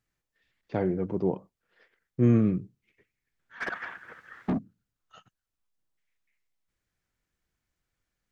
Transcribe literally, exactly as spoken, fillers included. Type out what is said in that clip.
下雨的不多。嗯，